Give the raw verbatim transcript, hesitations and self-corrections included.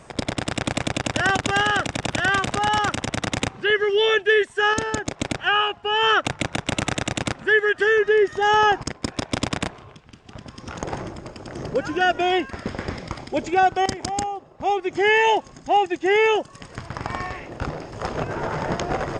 Alpha! Alpha! Zebra one D-side! Alpha! Zebra two D-side! What you got, B? What you got, B? Hold! Hold the kill! Hold the kill!